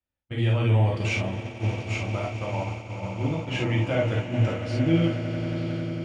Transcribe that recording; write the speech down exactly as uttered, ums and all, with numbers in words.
meg ilyen nagyon óvatosan, óvatosan bántam a, a dolgot, és ahogy teltek, múltak az idők,